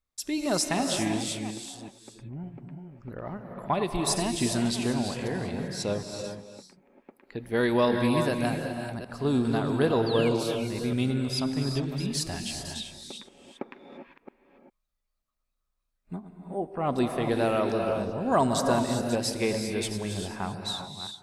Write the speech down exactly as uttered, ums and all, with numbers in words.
Speaking of statues, there are quite a few statues in this general area, so could very well be that that, that clue and that riddle was maybe meaning something to do with these statues. Well, we'll probably figure that out a little bit more. We're almost done investigating this wing of the house.